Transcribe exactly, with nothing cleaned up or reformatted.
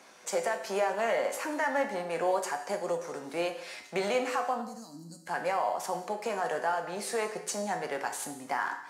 제자 B양을 상담을 빌미로 자택으로 부른 뒤 밀린 학원비를 언급하며 성폭행하려다 미수에 그친 혐의를 받습니다.